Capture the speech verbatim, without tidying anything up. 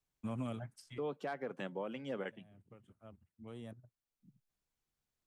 दोनों अलग चीज तो क्या करते हैं, बॉलिंग या बैटिंग? है, पर अब वही है ना।